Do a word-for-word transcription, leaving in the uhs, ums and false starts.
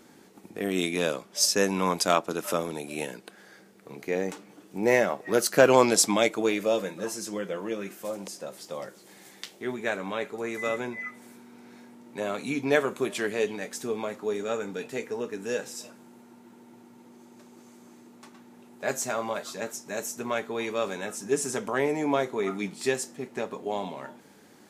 There you go, sitting on top of the phone again. Okay, now let's cut on this microwave oven. This is where the really fun stuff starts. Here we got a microwave oven. Now, you'd never put your head next to a microwave oven, but take a look at this. That's how much. That's that's the microwave oven. That's this is a brand new microwave we just picked up at Walmart.